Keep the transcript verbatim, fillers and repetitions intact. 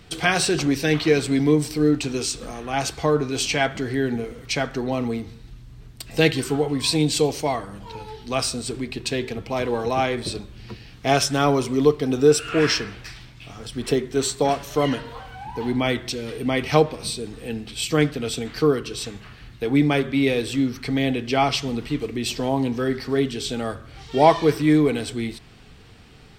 Passage, we thank you as we move through to this uh, last part of this chapter here in the, chapter one. We thank you for what we've seen so far, the lessons that we could take and apply to our lives, and ask now as we look into this portion, uh, as we take this thought from it, that we might uh, it might help us and, and strengthen us and encourage us, and that we might be, as you've commanded Joshua and the people, to be strong and very courageous in our walk with you, and as we